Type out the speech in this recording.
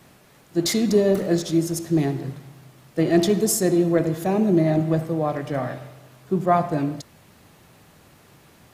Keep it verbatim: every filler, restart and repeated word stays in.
The two did as Jesus commanded. They entered the city where they found the man with the water jar, who brought them